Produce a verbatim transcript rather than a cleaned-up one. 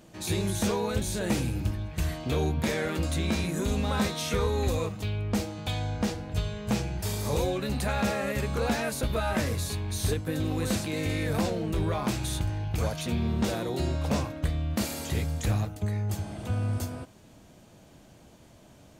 seems so insane. No guarantee who might show up. Holding tight a glass of ice, sipping whiskey on the rocks, watching that old clock tick tock.